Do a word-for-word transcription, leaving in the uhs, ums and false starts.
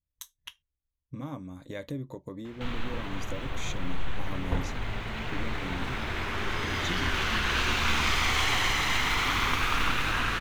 Maama yata ebikopo by'eibumba by'erangi zitarikushushana aha meeza.